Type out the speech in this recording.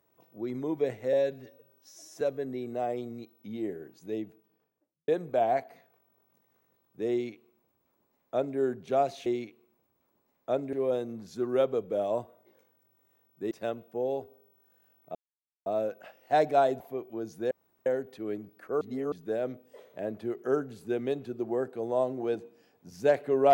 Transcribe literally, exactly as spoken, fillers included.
we move ahead seventy-nine years. They've been back. They, under Joshua, under and Zerubbabel, the temple, uh, Haggai was there to encourage them and to urge them into the work, along with Zechariah.